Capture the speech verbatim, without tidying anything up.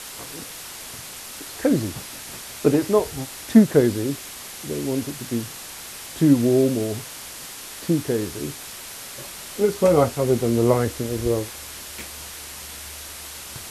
It's cosy, but it's not too cosy. You don't want it to be too warm or too cosy. It looks quite nice how they've done the lighting as well.